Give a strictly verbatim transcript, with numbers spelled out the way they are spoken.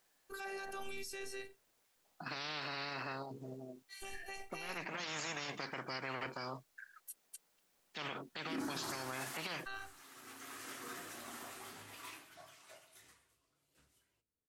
खाया था इसे से। हाँ हाँ हाँ हाँ तुम्हारे इतना इजी नहीं पकड़ पा रहे, बताओ। चलो एक और पूछता हूँ मैं, ठीक है।